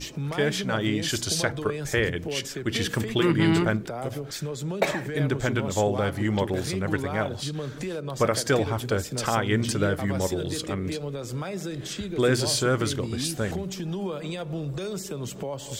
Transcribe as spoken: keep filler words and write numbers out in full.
Patient I E is just a separate page, which is completely independent of, independent of all their view models and everything else. But I still have to tie into their view models, and Blazor Server's got this thing